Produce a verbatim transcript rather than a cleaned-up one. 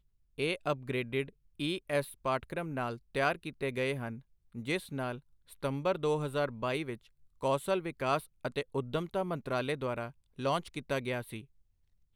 ਇਹ ਅਪਗ੍ਰੇਡਿਡ E S ਪਾਠਕ੍ਰਮ ਨਾਲ ਤਿਆਰ ਕੀਤੇ ਗਏ ਹਨ, ਜਿਸ ਨਾਲ ਸਤੰਬਰ ਦੋ ਹਜ਼ਾਰ ਬਾਈ ਵਿੱਚ ਕੌਸਲ ਵਿਕਾਸ ਅਤੇ ਉੱਦਮਤਾ ਮੰਤਰਾਲੇ ਦੁਆਰਾ ਲਾਂਚ ਕੀਤਾ ਗਿਆ ਸੀ।